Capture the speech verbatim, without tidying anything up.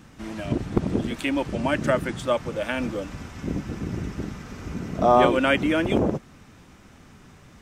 You know, you came up on my traffic stop with a handgun. Um, you have an I D on you?